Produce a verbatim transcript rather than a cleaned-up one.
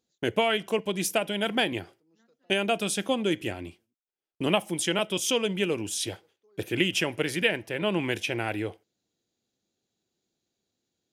E poi il colpo di Stato in Armenia. È andato secondo i piani. Non ha funzionato solo in Bielorussia, perché lì c'è un presidente e non un mercenario.